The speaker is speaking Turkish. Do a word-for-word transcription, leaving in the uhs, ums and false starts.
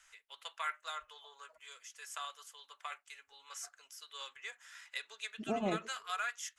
E, otoparklar dolu olabiliyor. İşte sağda solda park yeri bulma sıkıntısı doğabiliyor. E, bu gibi durumlarda evet. araç